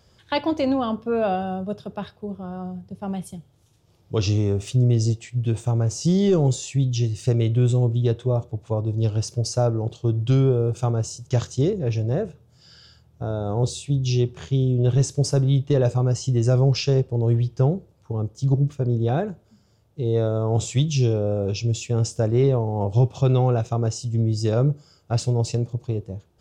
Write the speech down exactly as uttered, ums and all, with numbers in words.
Racontez-nous un peu euh, votre parcours euh, de pharmacien. Moi, j'ai fini mes études de pharmacie. Ensuite, j'ai fait mes deux ans obligatoires pour pouvoir devenir responsable entre deux euh, pharmacies de quartier à Genève. Euh, ensuite, j'ai pris une responsabilité à la pharmacie des Avanchais pendant huit ans pour un petit groupe familial. Et euh, ensuite, je, je me suis installé en reprenant la pharmacie du Muséum à son ancienne propriétaire.